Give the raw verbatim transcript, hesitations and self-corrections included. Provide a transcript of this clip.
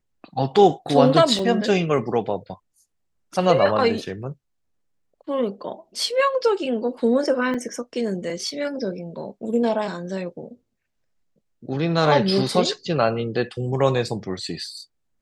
어, 또, 그 완전 정답 뭔데? 치명적인 걸 물어봐봐. 하나 치명, 남았네, 아니, 질문. 그러니까. 치명적인 거? 검은색, 하얀색 섞이는데, 치명적인 거. 우리나라에 안 살고. 아, 우리나라의 주 뭐지? 서식지는 아닌데 동물원에선 볼 수 있어.